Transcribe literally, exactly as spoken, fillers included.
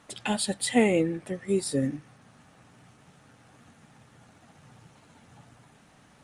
To ascertain the reason.